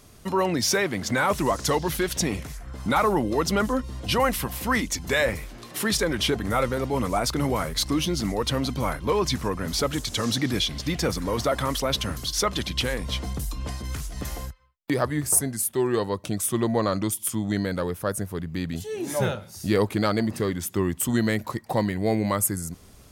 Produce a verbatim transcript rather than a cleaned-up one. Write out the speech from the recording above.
Member-only savings now through October fifteenth. Not a rewards member? Join for free today. Free standard shipping not available in Alaska and Hawaii. Exclusions and more terms apply. Loyalty program subject to terms and conditions. Details at lowes.com slash terms. Subject to change. Have you seen the story of uh, King Solomon and those two women that were fighting for the baby? Jesus. Yeah, okay, now let me tell you the story. Two women come in. One woman says